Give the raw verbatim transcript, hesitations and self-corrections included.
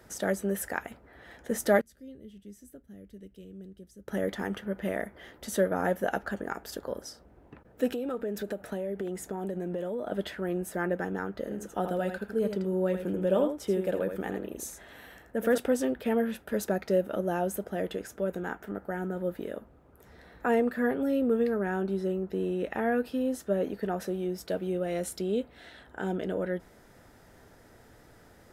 Stars in the sky. The start screen introduces the player to the game and gives the player time to prepare to survive the upcoming obstacles. The game opens with the player being spawned in the middle of a terrain surrounded by mountains, although I quickly had to move away from the middle to get away from enemies. The first-person camera perspective allows the player to explore the map from a ground-level view. I am currently moving around using the arrow keys, but you can also use W A S D um, in order